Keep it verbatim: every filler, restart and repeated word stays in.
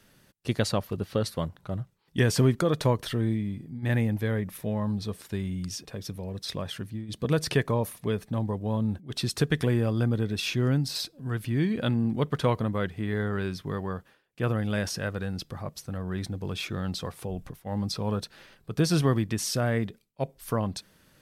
kick us off with the first one, Connor? Yeah, so we've got to talk through many and varied forms of these types of audit slash reviews. But let's kick off with number one, which is typically a limited assurance review. And what we're talking about here is where we're gathering less evidence perhaps than a reasonable assurance or full performance audit. But this is where we decide upfront